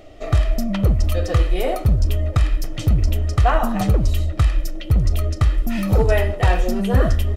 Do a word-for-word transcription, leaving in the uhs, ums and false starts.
جاتگی و آخریش خوبه درجا بزن.